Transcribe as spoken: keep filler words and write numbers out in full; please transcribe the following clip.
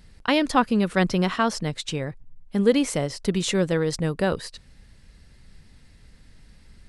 I am talking of renting a house next year, and Liddy says to be sure there is no ghost.